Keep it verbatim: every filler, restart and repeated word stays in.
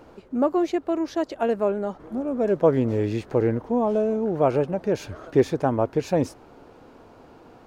Mogą się poruszać, ale wolno. No rowery powinny jeździć po rynku, ale uważać na pieszych. Pieszy tam ma pierwszeństwo.